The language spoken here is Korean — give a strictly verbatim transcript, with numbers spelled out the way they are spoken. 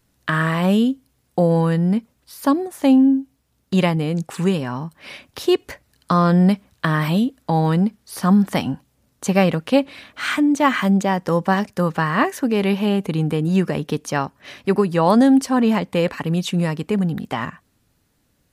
I on something 이라는 구예요. Keep an eye on something. 제가 이렇게 한자 한자 또박또박 소개를 해드린 데는 이유가 있겠죠. 요거 연음 처리할 때 발음이 중요하기 때문입니다.